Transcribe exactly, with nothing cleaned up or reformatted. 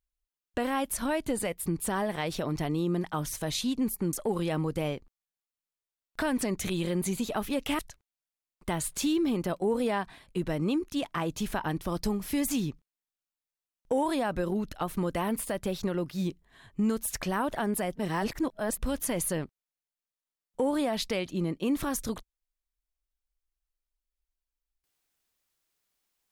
Bereits heute setzen zahlreiche Unternehmen aus verschiedensten O R I A-Modell. Konzentrieren Sie sich auf Ihr Kern. Das Team hinter O R I A übernimmt die I T-Verantwortung für Sie. O R I A beruht auf modernster Technologie, nutzt Cloud-Ansätze, Prozesse. O R I A stellt Ihnen Infrastruktur